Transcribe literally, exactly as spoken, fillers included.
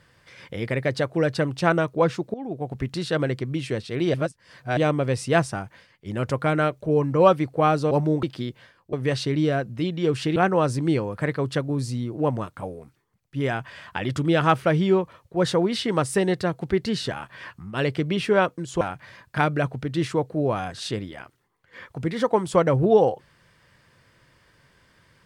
E, katika chakula cha mchana kuwashukuru kwa kupitisha marekebisho ya sheria ya vyama vya siasa inayotokana kuondoa vikwazo wa muungiki vya sheria dhidi ya ushirikiano wa Azimio katika uchaguzi wa mwaka huu. Pia alitumia hafla hiyo kuwashawishi maseneta kupitisha marekebisho ya mswada kabla kupitishwa kuwa sheria. Kupitishwa kwa mswada huo